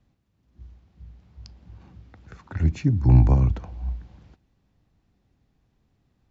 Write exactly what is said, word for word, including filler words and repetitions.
включи бумбарду